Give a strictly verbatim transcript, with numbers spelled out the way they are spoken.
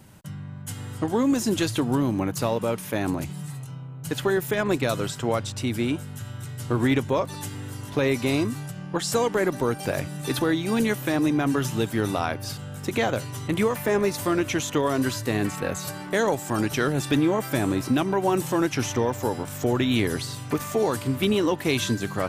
A room isn't just a room when it's all about family. It's where your family gathers to watch T V, or read a book, play a game, or celebrate a birthday. It's where you and your family members live your lives together. And your family's furniture store understands this. Arrow Furniture has been your family's number one furniture store for over forty years, with four convenient locations across